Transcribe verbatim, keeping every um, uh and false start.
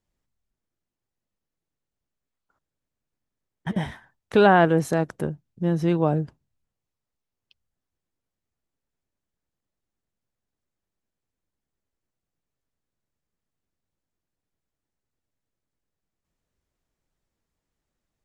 Claro, exacto. Pienso igual.